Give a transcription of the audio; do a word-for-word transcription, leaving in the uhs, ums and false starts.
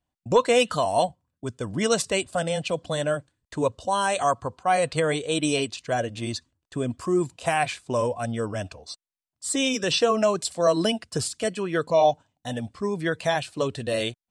Book a call with the Real Estate Financial Planner to apply our proprietary eighty-eight strategies to improve cash flow on your rentals. See the show notes for a link to schedule your call and improve your cash flow today